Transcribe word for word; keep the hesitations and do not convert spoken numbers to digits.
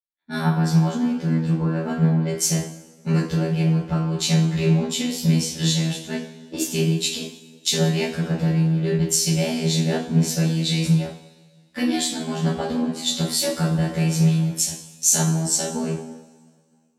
А возможно и то, и другое в одном лице. В итоге мы получим гремучую смесь жертвы, истерички, человека, который не любит себя и живет не своей жизнью. Конечно, можно подумать, что все когда-то изменится, само собой.